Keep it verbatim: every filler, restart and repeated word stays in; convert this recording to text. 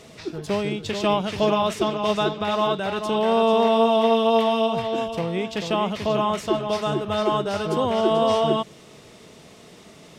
تویی که شاه خراسان بود برادر تو، تویی که شاه خراسان بود برادر تو.